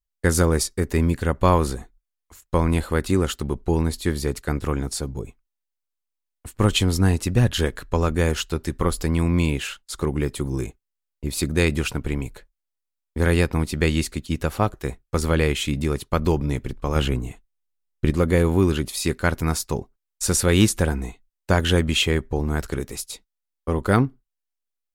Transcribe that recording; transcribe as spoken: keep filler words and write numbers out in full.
Казалось, этой микропаузы вполне хватило, чтобы полностью взять контроль над собой. Впрочем, зная тебя, Джек, полагаю, что ты просто не умеешь скруглять углы и всегда идешь напрямик. Вероятно, у тебя есть какие-то факты, позволяющие делать подобные предположения. Предлагаю выложить все карты на стол. Со своей стороны также обещаю полную открытость. По рукам?